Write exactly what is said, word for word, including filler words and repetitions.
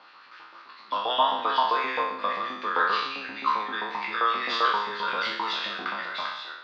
along with Leo of Newburgh, he recorded the earliest of his English concerts.